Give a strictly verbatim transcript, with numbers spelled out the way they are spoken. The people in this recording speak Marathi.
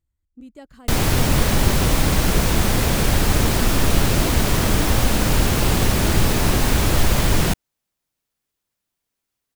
मी त्या खाली